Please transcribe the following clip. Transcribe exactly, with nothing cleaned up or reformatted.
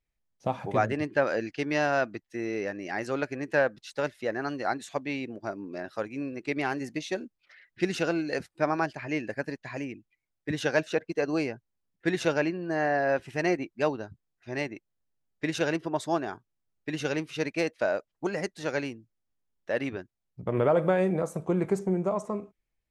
صح كده. وبعدين انت الكيمياء بت يعني عايز اقول لك ان انت بتشتغل في، يعني انا عندي عندي صحابي مه... يعني خارجين كيمياء عندي سبيشال، في اللي شغال في معمل تحاليل دكاتره تحاليل، في اللي شغال في شركه ادويه، في اللي شغالين آه، في فنادق جوده، في فنادق، في اللي شغالين في مصانع، في اللي شغالين في شركات، فكل حته شغالين تقريبا. فما بالك بقى إيه ان اصلا كل قسم من ده اصلا